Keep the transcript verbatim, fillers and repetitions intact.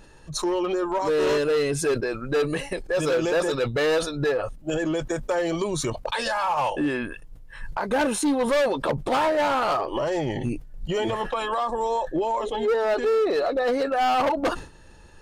twirling that rock. Man, up. They ain't said that. that man, that's a, that's that, an embarrassing death. Then they let that thing loose and pow. Yeah. I gotta see what's over. Kapow! Man, you ain't never played Rock Wars? When you yeah, I did. I got hit in the whole body.